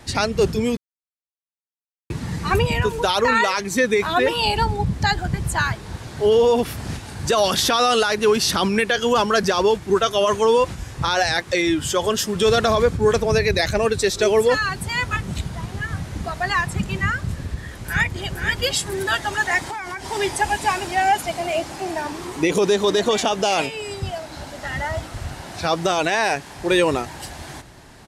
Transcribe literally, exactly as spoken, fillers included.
শান্ত তুমি আমি এরকম দারুণ লাগছে দেখতে আমি এরকম উত্তাল হতে চাই ও যা অসাধারণ লাগছে ওই সামনেটাকেও আমরা যাব পুরোটা কভার করব আর এই যখন সূর্যোদয়টা হবে পুরোটা তোমাদেরকে দেখানোর চেষ্টা করব আছে বাট না কপালে আছে কিনা আর ঢেউটা কি সুন্দর তোমরা দেখো আমার খুব ইচ্ছা করছে আমি জাস্ট এখানে একটু নাম দেখো দেখো দেখো সাবধান সাবধান হ্যাঁ পড়ে যাও না